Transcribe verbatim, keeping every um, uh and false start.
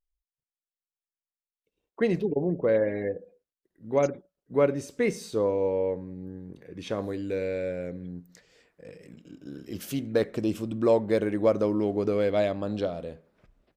Quindi tu comunque guardi, guardi spesso, mh, diciamo, il, ehm, eh, il il feedback dei food blogger riguardo a un luogo dove vai a mangiare.